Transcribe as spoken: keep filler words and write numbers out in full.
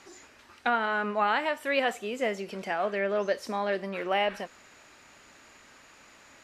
Um, well, I have three Huskies, as you can tell. They're a little bit smaller than your Labs.